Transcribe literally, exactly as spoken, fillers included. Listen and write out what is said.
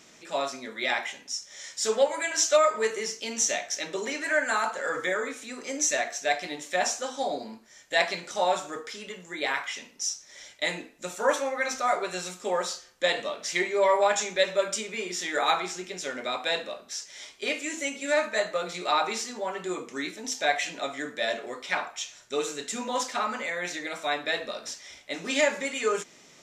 causing your reactions. So what we're going to start with is insects. And believe it or not, there are very few insects that can infest the home that can cause repeated reactions. And the first one we're going to start with is, of course, bedbugs. Here you are watching Bedbug T V, so you're obviously concerned about bedbugs. If you think you have bedbugs, you obviously want to do a brief inspection of your bed or couch. Those are the two most common areas you're going to find bedbugs. And we have videos